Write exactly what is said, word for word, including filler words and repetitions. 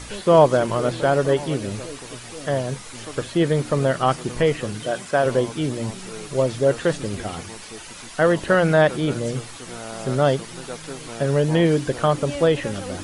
saw them on a Saturday evening, and, perceiving from their occupation that Saturday evening was their trysting time, I returned that evening, tonight, and renewed the contemplation of them.